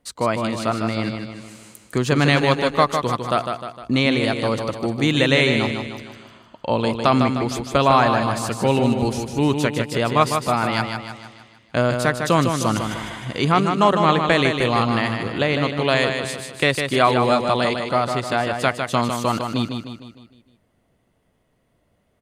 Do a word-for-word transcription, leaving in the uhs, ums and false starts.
skoihinsa, niin kyllä se menee vuoteen kaksituhattaneljätoista, kun Ville Leino oli tammikuussa pelailemassa Columbus Blue Jacketsia vastaan ja Jack Johnson, ihan normaali pelitilanne. Leino tulee keskialueelta, leikkaa sisään ja Jack Johnson niin